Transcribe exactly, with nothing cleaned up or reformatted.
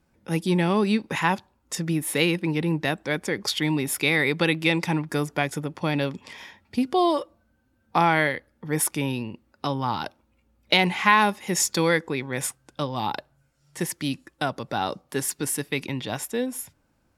Like, you know, you have to be safe, and getting death threats are extremely scary. But again, kind of goes back to the point of people are risking a lot and have historically risked a lot to speak up about this specific injustice.